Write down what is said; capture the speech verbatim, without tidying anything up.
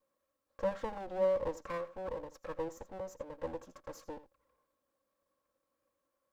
Social media is powerful in its pervasiveness and ability to persuade.